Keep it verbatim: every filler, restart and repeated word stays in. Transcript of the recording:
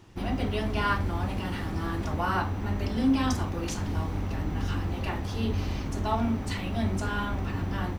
ไม่เป็นเรื่องยากเนาะในการหางานแต่ว่ามันเป็นเรื่องยากสำหรับบริษัทเราเหมือนกันนะคะในการที่จะต้องใช้เงินจ้างพนักงาน